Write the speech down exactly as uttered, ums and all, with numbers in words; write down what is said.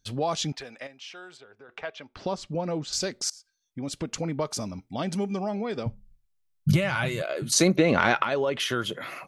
Washington and Scherzer. They're catching plus one oh six. He wants to put twenty bucks on them. Line's moving the wrong way, though. Yeah, I, uh, same thing. I, I like Scherzer.